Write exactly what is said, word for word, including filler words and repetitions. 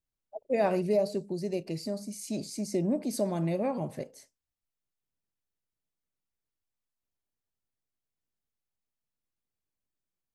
On peut arriver à se poser des questions si, si, si c'est nous qui sommes en erreur, en fait.